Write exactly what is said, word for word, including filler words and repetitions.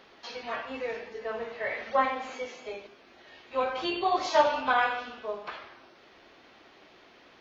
She didn't want either of them to go with her, and one insisted, "Your people shall be my people,